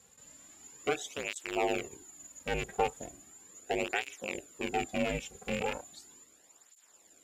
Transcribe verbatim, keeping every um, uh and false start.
This transformation and coughing and eventually the ventilation collapsed.